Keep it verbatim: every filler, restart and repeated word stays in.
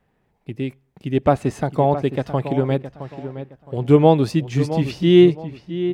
qui, dé, qui dépasse les cinquante, les quatre-vingts kilomètres. On demande aussi de justifier